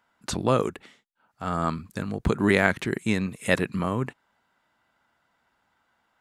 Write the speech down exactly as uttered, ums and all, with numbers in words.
to load. Um, then we'll put Reactor in edit mode.